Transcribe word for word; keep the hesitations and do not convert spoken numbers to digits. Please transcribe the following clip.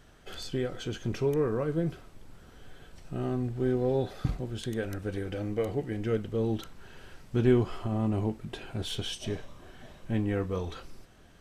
three axis controller arriving, and we will obviously get our video done. But I hope you enjoyed the build video, and I hope it assists you in your build.